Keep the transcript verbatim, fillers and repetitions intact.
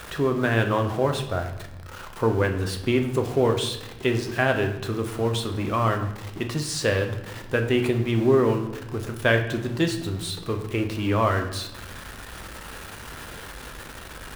to a man on horseback. For when the speed of the horse is added to the force of the arm, it is said that they can be whirled with effect to the distance of eighty yards.